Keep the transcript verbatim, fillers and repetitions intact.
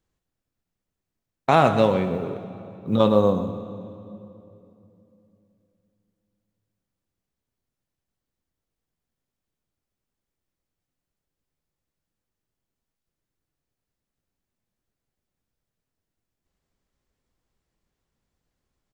Ah, não, eu- não, não, não.